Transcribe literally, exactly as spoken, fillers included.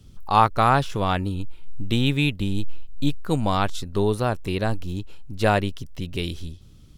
Akashvani D वी D इक मार्च दो ज्हार तेरां गी जारी कीती गेई ही।